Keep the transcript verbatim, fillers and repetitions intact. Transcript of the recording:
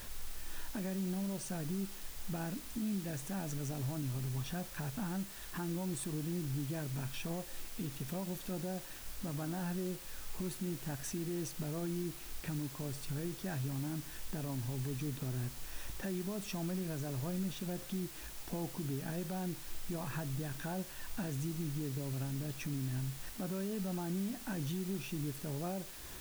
اگر این نام را سعدی بر این دسته از غزل‌ها نهاده باشد، قطعاً هنگام سرودن دیگر بخش‌ها اتفاق افتاده و به نحو حسن تقصیر است برای کم و کاستی‌هایی که احیانا در آنها وجود دارد. طیبات شامل غزل‌هایی می‌شود که پاک و بی‌عیبند یا حداقل از دید گردآورنده چنینند. بدایع به معنی عجیب و شگفت‌آور